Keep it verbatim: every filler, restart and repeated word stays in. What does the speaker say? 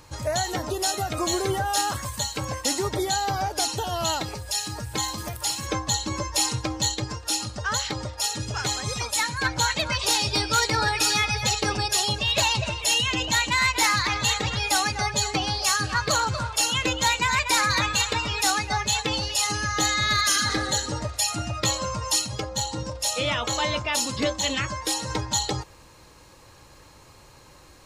ए नक्की ना जा कुमड़िया हिजू पिया दत्ता आ पापा जी संग कोडी में है जे गोडोड़िया से तुम नीनी रे रियल कना डाले में रोदोनी में यहां को रियल कना डाले में रोदोनी में ए ऊपर का बुझे के ना